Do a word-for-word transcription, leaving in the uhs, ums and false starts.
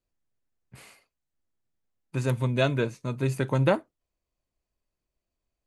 Desenfundé antes, ¿no te diste cuenta?